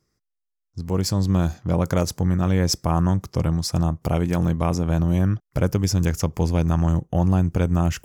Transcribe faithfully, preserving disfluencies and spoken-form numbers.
S Borisom sme veľakrát spomínali aj spánok, ktorému sa na pravidelnej báze venujem, preto by som ťa chcel pozvať na moju online prednášku